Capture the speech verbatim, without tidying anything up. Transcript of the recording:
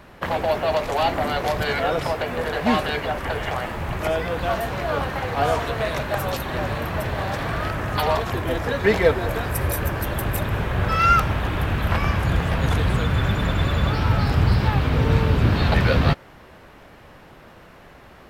Be careful.